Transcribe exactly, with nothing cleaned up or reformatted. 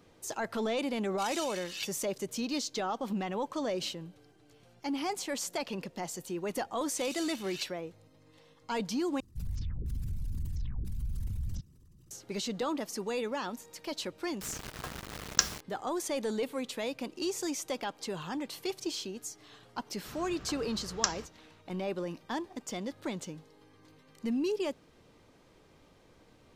are collated in the right order to save the tedious job of manual collation. Enhance your stacking capacity with the O C delivery tray. Ideal when because you don't have to wait around to catch your prints. The O C delivery tray can easily stack up to one hundred fifty sheets, up to forty-two inches wide, enabling unattended printing. The media